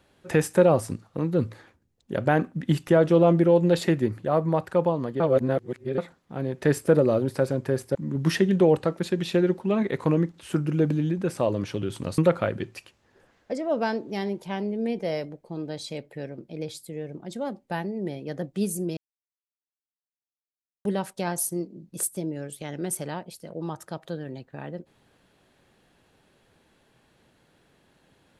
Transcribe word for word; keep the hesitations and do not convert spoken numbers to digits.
testere alsın. Anladın? Ya ben ihtiyacı olan biri olduğunda şey diyeyim. Ya bir matkap alma. Gel var. Ne var? Hani testere lazım. İstersen testere. Bu şekilde ortaklaşa bir şeyleri kullanarak ekonomik sürdürülebilirliği de sağlamış oluyorsun aslında. Bunu da kaybettik. Acaba ben yani kendimi de bu konuda şey yapıyorum, eleştiriyorum. Acaba ben mi ya da biz mi bu laf gelsin istemiyoruz? Yani mesela işte o matkaptan örnek verdim.